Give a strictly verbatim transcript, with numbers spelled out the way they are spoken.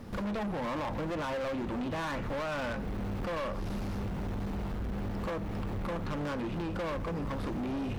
ก็ไม่ต้องห่วงหรอกไม่เป็นไรเราอยู่ตรงนี้ได้เพราะว่าก็ก็ก็ทำงานอยู่ที่นี่ก็ก็มีความสุขดี